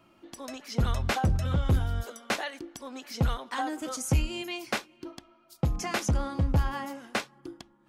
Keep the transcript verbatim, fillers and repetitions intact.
For me, cause you know I'm popular. Try to for me, cause you know I'm popular. I know that you see me. Time's gone by.